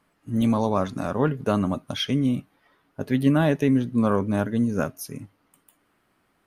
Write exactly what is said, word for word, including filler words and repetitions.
Немаловажная роль в данном отношении отведена этой международной организации.